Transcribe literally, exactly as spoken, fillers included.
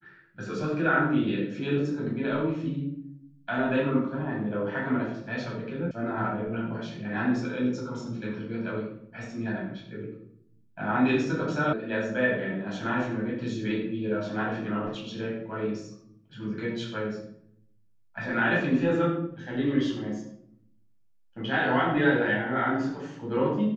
بس قصاد كده عندي في ريسك كبير قوي في، انا دايما مقتنع ان لو حاجه ما نفذتهاش قبل كده فانا هبقى هناك وحش فيها. يعني عندي س- قله ثقه مثلا في الانترفيوهات قوي، بحس اني لا مش هتقبل. آه، عندي قله ثقه بسبب لاسباب، يعني عشان عارف اني ما جبتش جي بي اي كبير، عشان عارف اني ما عملتش مشاريع كويس، عشان ما ذاكرتش كويس، عشان عارف ان في اسباب تخليني مش مناسب. فمش عارف، هو عندي يعني انا عندي ثقه في قدراتي،